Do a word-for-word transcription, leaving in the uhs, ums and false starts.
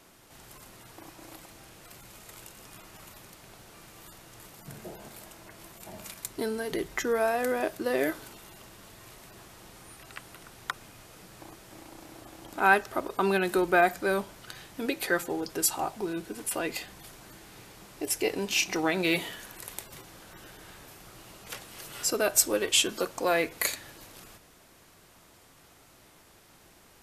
And let it dry right there. I'd probably, I'm gonna go back though and be careful with this hot glue because it's like, it's getting stringy. So that's what it should look like.